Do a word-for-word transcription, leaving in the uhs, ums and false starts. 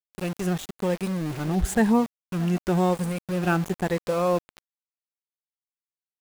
studenti z vaší kolegyní Hanou Seho. Kromě toho vznikly v rámci tady toho